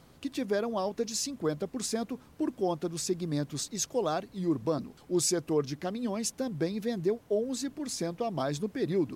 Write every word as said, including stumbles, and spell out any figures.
que tiveram alta de cinquenta por cento por conta dos segmentos escolar e urbano. O setor de caminhões também vendeu onze por cento a mais no período.